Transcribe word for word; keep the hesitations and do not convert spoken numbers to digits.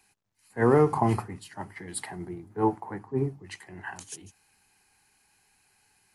Ferroconcrete structures can be built quickly, which can have a